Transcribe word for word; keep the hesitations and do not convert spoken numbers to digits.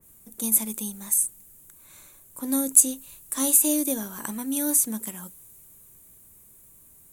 発見されています。このうち海成腕輪は奄美大島から